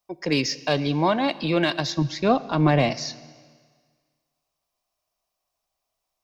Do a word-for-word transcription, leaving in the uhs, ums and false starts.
Un Cris a Llimona i una Assumpció a Marès.